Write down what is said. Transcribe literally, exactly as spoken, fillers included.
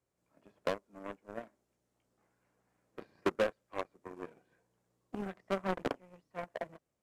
I just felt no one's around. This is the best possible news. You worked so hard to cure yourself, and